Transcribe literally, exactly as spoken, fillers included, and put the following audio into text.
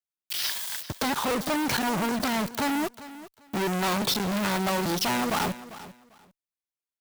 八號風球好大風，元朗田下路而家話